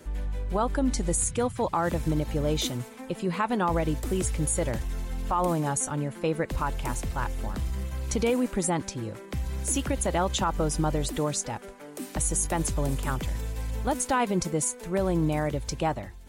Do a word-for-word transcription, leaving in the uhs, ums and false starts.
Welcome to the skillful art of manipulation. If you haven't already, please consider following us on your favorite podcast platform. Today we present to you Secrets at El Chapo's Mother's Doorstep, a suspenseful encounter. Let's dive into this thrilling narrative together.